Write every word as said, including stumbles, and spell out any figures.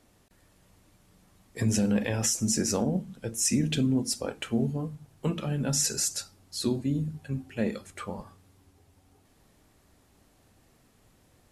In seiner ersten Saison erzielte nur zwei Tore und einen Assist sowie ein Play-off-Tor.